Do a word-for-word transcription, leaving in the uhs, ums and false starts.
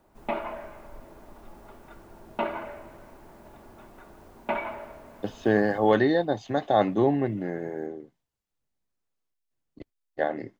بس هو ليه انا سمعت عندهم ان يعني